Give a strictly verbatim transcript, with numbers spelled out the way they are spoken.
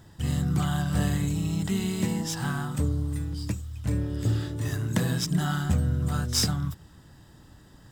In my lady's house, and there's none but some